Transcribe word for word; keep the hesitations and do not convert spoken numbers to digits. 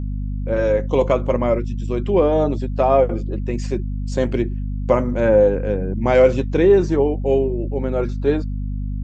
é, colocado para maiores de dezoito anos e tal, ele tem que ser sempre para é, é, maiores de treze ou, ou, ou menores de treze.